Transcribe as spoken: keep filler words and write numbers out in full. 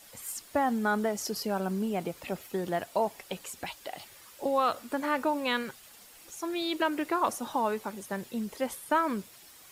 spännande sociala medieprofiler och experter. Och den här gången, som vi ibland brukar ha, så har vi faktiskt en intressant